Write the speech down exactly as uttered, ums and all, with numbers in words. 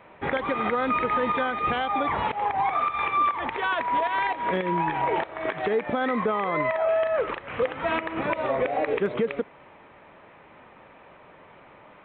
Second run for Saint John's Catholic. Good job, Jay! And Jay Planum Don just gets the